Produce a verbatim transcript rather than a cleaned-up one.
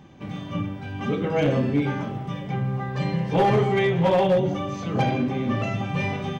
Look around me, four free walls surround me.